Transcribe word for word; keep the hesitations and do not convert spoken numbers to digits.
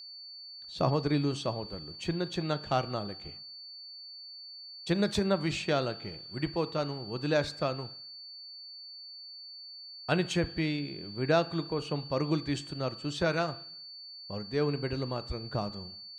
సహోదరులు సహోదరులు, చిన్న చిన్న కారణాలకే, చిన్న చిన్న విషయాలకే విడిపోతాను, వదిలేస్తాను అని చెప్పి విడాకుల కోసం పరుగులు తీస్తున్నారు చూసారా? వారు దేవుని బిడ్డలు మాత్రం కాదు.